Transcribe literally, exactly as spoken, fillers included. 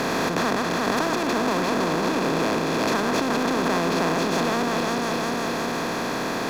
长期住在小溪乡。